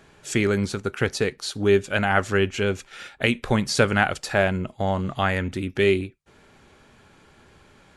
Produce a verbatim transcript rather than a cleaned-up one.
feelings of the critics, with an average of eight point seven out of ten on I M D B.